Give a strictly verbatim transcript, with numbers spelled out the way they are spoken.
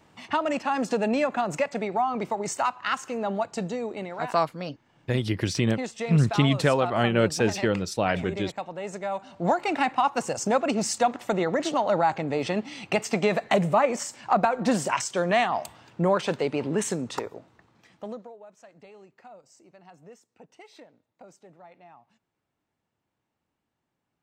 How many times do the neocons get to be wrong before we stop asking them what to do in Iraq? That's all for me. Thank you, Christina. Can you tell, uh, I know it says here on the slide, but just a couple days ago, working hypothesis. Nobody who stumped for the original Iraq invasion gets to give advice about disaster now, nor should they be listened to. The liberal website Daily Kos even has this petition posted right now.